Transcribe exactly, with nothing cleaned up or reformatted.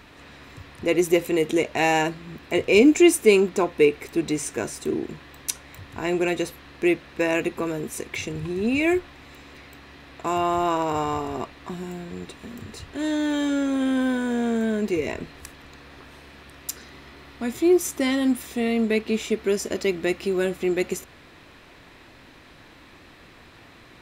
that is definitely uh, an interesting topic to discuss too. I'm gonna just prepare the comment section here. Uh, and, and, and yeah. Why Finn Stan and Finn Becky shippers attack Becky when Finn Becky